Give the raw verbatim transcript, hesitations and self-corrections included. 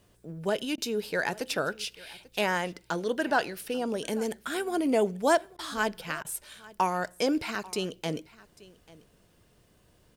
what you do here at the church and a little bit about your family. And then I want to know what podcasts are impacting and